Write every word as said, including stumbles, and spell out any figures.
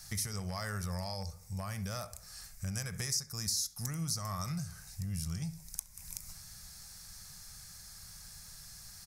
Make sure the wires are all lined up. And then it basically screws on, usually.